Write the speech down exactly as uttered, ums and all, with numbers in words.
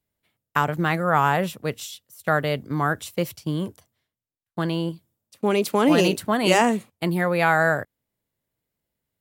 out of my garage, which started March fifteenth, twenty twenty. twenty twenty. Yeah. And here we are